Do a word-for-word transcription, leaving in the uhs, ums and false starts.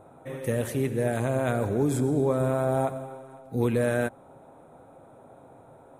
اتخذها هزوا أولئك